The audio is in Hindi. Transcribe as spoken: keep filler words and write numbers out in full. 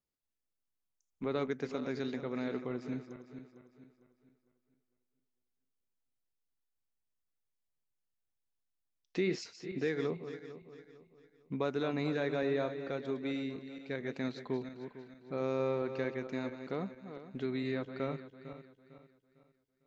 बताओ कितने साल तक चलने का बनाया रिकॉर्ड इसने। तीस। देख लो, बदला नहीं जाएगा ये आपका जो भी, क्या कहते हैं उसको, आ, क्या कहते हैं आपका, जो भी ये आपका